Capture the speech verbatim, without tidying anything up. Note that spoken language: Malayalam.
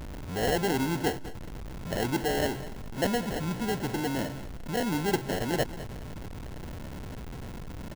വേദ എഴുതിയിട്ട് ബൈബിൾ പോയാൽ നമുക്ക് സംശയം കിട്ടില്ലെന്ന് ഞാൻ നിന്നോട് പറഞ്ഞത്.